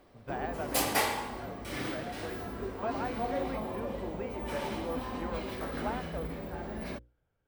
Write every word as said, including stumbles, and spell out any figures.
bad. I mean, theoretically. But I really do believe that your, your lack of